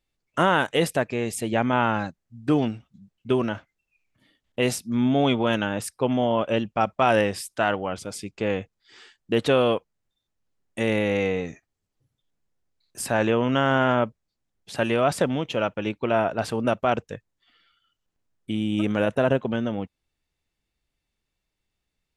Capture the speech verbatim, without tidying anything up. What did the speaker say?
Ah, esta que se llama Dune, Duna. Es muy buena, es como el papá de Star Wars, así que, de hecho, eh, salió una, salió hace mucho la película, la segunda parte, y en verdad te la recomiendo mucho.